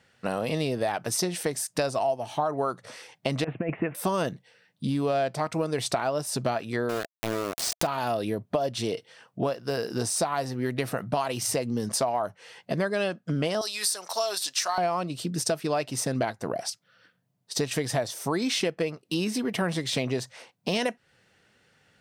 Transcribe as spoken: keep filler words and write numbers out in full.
know any of that, but Stitch Fix does all the hard work and just makes it fun. You uh, talk to one of their stylists about your, your style, your budget, what the, the size of your different body segments are, and they're going to mail you some clothes to try on. You keep the stuff you like, you send back the rest. Stitch Fix has free shipping, easy returns and exchanges, and a